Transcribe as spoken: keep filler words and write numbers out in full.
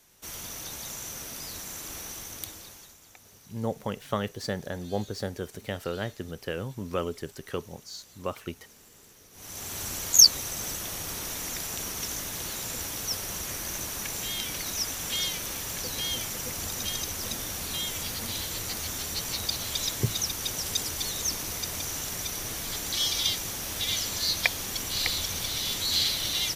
zero point five percent and one percent of the cathode active material relative to cobalt's roughly t